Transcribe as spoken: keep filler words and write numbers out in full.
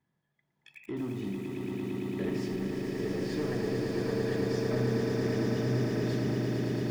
Élodie S est la sœur aînée de l'actrice Annie Élodie Besson.